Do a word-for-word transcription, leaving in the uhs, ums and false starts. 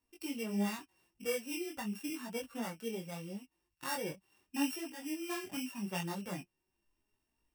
गेलेमुआ द'जिनि बांसिन हादोरफोराव गेलेजायो आरो मोनसे बुहुमनां उनसंजानाय दं।